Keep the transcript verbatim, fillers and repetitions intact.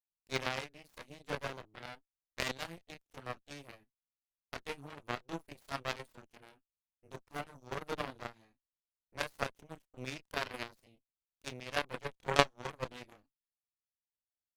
ਕਿਰਾਏ ਦੀ ਸਹੀ ਜਗ੍ਹਾ ਲੱਭਣਾ ਪਹਿਲਾਂ ਹੀ ਇੱਕ ਚੁਣੌਤੀ ਹੈ ਅਤੇ ਹੁਣ ਵਾਧੂ ਫੀਸਾਂ ਬਾਰੇ ਸੋਚਣਾ ਦੁੱਖਾਂ ਨੂੰ ਹੋਰ ਵਧਾਉਂਦਾ ਹੈ। ਮੈਂ ਸੱਚਮੁੱਚ ਉਮੀਦ ਕਰ ਰਿਹਾ ਸੀ ਕਿ ਮੇਰਾ ਬਜਟ ਥੋੜ੍ਹਾ ਹੋਰ ਵਧੇਗਾ।